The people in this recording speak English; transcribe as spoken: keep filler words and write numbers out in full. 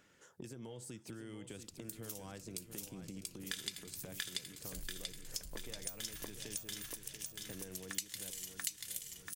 Is it mostly through just internalizing and thinking deeply and introspection that you come to, like, okay, I got to make a decision, and then when you get to that